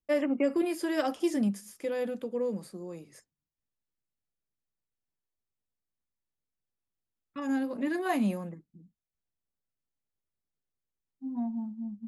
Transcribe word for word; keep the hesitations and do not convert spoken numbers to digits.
え、でも逆にそれ飽きずに続けられるところもすごいです。あ、なるほど。寝る前に読んでる。うんうんうん